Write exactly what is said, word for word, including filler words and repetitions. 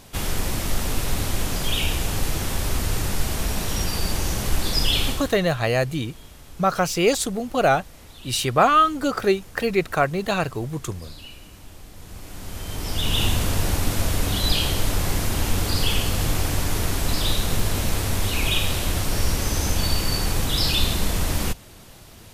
फोथायनो हाया दि माखासे सुबुंफोरा इसेबां गोख्रै क्रेडिट कार्डनि दाहारखौ बुथुमो।